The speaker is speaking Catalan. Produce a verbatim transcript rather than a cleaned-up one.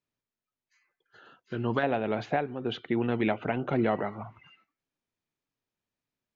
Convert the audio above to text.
La novel·la de la Selma descriu una Vilafranca llòbrega.